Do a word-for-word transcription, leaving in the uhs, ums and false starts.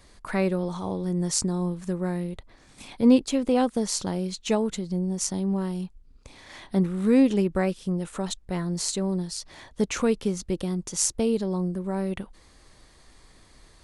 cradle hole in the snow of the road, and each of the other sleighs jolted in the same way. And rudely breaking the frost-bound stillness, the troikas began to speed along the road.